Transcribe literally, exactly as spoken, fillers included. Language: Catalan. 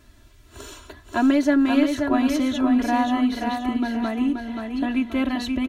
A més a més, quan s'és honrada i s'estima el marit, se li té respecte